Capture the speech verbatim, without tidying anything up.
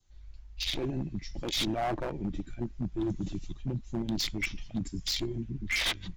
Stellen und Sprechlager und die Kanten bilden die Verknüpfungen zwischen Transitionen und Stellen.